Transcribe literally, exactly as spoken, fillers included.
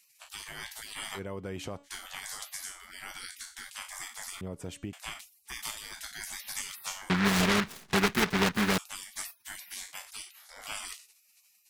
Őre oda is ad. nyolcas pik.